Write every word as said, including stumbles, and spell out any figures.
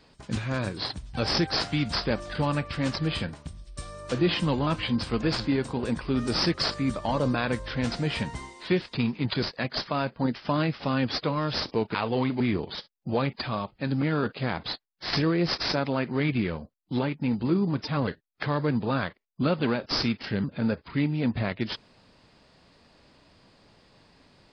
and has a six-speed Steptronic transmission. Additional options for this vehicle include the six-speed automatic transmission, fifteen inches by five point five five star spoke alloy wheels, white top and mirror caps, Sirius satellite radio, lightning blue metallic, carbon black, leatherette seat trim and the premium package.